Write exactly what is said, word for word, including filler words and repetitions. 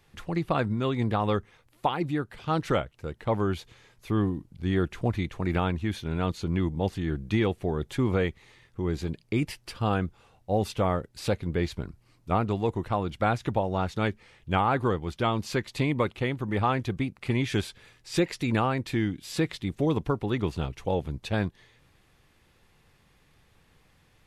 twenty-five million dollars five-year contract that covers through the year twenty twenty-nine. Houston announced a new multi-year deal for Altuve, who is an eight-time All-Star second baseman. On to local college basketball last night. Niagara was down sixteen, but came from behind to beat Canisius sixty-nine to sixty-four. The Purple Eagles now twelve and ten.